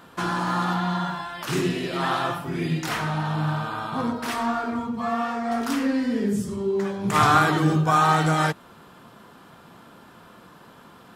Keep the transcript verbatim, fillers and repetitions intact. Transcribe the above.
di Afrika. Malupaga